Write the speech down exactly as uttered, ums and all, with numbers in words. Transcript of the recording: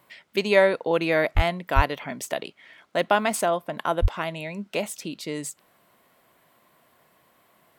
video, audio, and guided home study, led by myself and other pioneering guest teachers.